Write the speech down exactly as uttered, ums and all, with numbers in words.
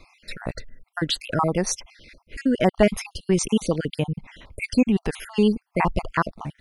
threat, urged the artist, who, advancing to his easel again, continued the free, rapid outline.